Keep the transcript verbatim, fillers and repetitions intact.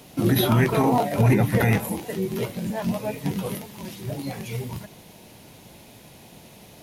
muri Soweto muri Afurika y'Epfo